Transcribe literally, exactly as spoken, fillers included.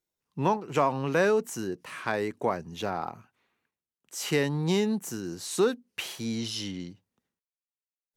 我讓老子太管家，前人之述譬喻。